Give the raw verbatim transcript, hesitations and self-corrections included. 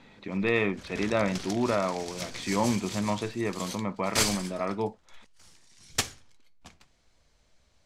cuestión de series de aventura o de acción, entonces no sé si de pronto me puedas recomendar algo.